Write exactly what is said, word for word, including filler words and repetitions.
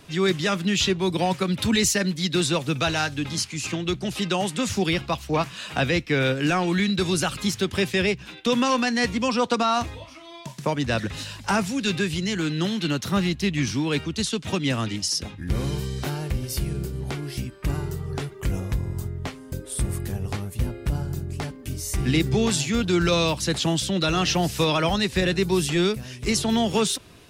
Et bienvenue chez Beaugrand, comme tous les samedis, deux heures de balade, de discussion, de confidence, de fou rire parfois, avec euh, l'un ou l'une de vos artistes préférés. Thomas aux manettes, dis bonjour Thomas. Bonjour. Formidable. À vous de deviner le nom de notre invité du jour. Écoutez ce premier indice. L'or a les yeux rougis par le chlore, sauf qu'elle revient pas de la piscine. Les beaux yeux de l'or, cette chanson d'Alain Chamfort. Alors en effet, elle a des beaux yeux et son nom ressemble